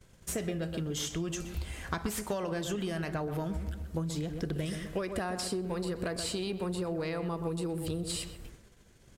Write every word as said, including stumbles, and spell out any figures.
Recebendo aqui no estúdio a psicóloga Juliana Galvão. Bom dia, tudo bem? Oi, Tati, bom dia para ti, bom dia ao Elma, bom dia ouvinte.